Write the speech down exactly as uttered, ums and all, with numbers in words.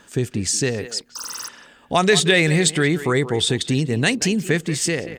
fifty-six. On this day in history, for April sixteenth, in nineteen fifty-six,